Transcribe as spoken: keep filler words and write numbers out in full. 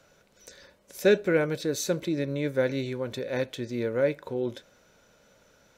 The third parameter is simply the new value you want to add to the array, called